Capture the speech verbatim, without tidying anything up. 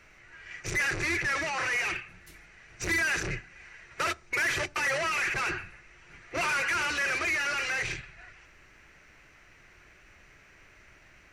siyaasiyiinta ugu horeeyaan siyaasi dad meesha ay u aragtaan waxaan ka hadlayna ma yaalaan meesha